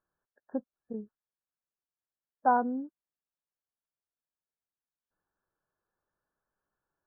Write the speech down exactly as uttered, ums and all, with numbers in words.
그치. 난